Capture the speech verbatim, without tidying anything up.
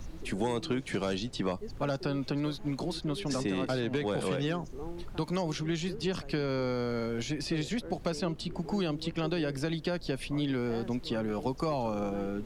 Tu vois un truc, tu réagis, t'y vas. Voilà, t'as une, t'as une, no- une grosse notion d'interaction. Allez, Beck, ouais, pour ouais. finir. Donc non, je voulais juste dire que j'ai, c'est juste pour passer un petit coucou et un petit clin d'œil à Xalika qui a fini le, donc qui a le record euh,